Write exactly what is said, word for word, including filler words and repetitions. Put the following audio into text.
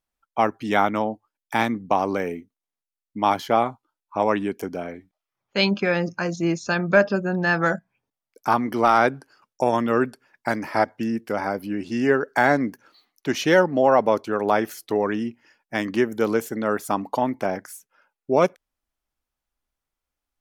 are piano and ballet. Masha, how are you today? Thank you, Aziz. I'm better than ever. I'm glad, honored, and happy to have you here and to share more about your life story and give the listener some context. What